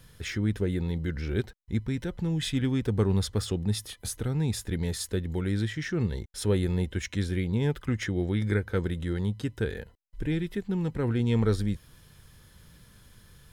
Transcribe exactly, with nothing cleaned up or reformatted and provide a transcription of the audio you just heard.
наращивает военный бюджет и поэтапно усиливает обороноспособность страны, стремясь стать более защищенной с военной точки зрения от ключевого игрока в регионе Китая. Приоритетным направлением развития